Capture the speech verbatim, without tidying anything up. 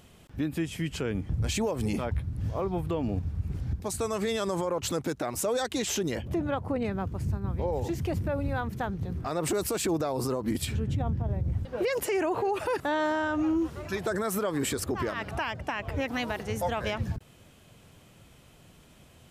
Więcej ćwiczeń. Na siłowni? Tak, albo w domu. Postanowienia noworoczne pytam, są jakieś czy nie? W tym roku nie ma postanowień. O. Wszystkie spełniłam w tamtym. A na przykład co się udało zrobić? Rzuciłam palenie. Więcej ruchu. Um... Czyli tak na zdrowiu się skupiam. Tak, tak, tak, jak najbardziej zdrowie. Okay.